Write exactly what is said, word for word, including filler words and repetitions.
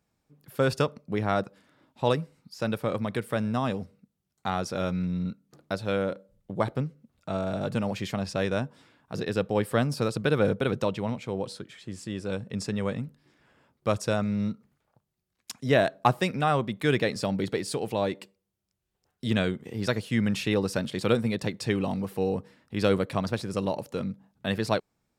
First up, we had Holly send a photo of my good friend Niall as um as her weapon. Uh, I don't know what she's trying to say there, as it is her boyfriend. So that's a bit of a, a bit of a dodgy one. I'm not sure what she sees uh, insinuating, but um, yeah, I think Niall would be good against zombies. But it's sort of like, you know, he's like a human shield essentially. So I don't think it'd take too long before he's overcome. Especially if there's a lot of them, and if it's like